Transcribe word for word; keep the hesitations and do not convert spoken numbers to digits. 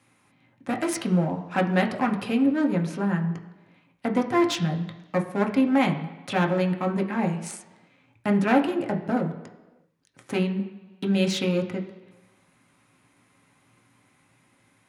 The Eskimo had met on King William's Land a detachment of forty men traveling on the ice and dragging a boat, thin, emaciated,